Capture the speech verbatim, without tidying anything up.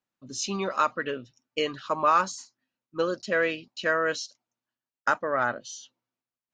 The senior operative in Hamas military terrorist apparatus.